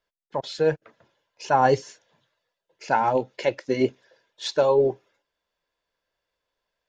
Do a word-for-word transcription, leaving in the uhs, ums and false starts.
Prosser, llaeth, llaw, cegddu, stow.